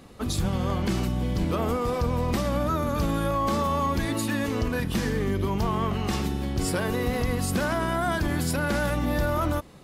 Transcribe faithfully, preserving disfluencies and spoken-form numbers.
Açan dağılıyor içindeki duman. Sen istersen